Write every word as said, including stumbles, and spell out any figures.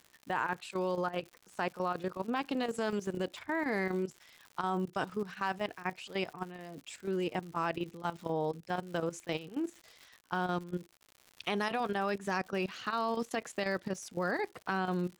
the actual like psychological mechanisms and the terms, um, but who haven't actually on a truly embodied level done those things. Um, and I don't know exactly how sex therapists work, um,